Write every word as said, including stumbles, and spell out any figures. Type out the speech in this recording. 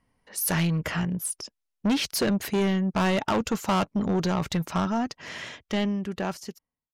sein kannst. Nicht zu empfehlen bei Autofahrten oder auf dem Fahrrad, denn du darfst jetzt